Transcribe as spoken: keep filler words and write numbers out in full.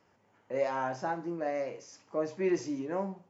They are something like conspiracy, you know.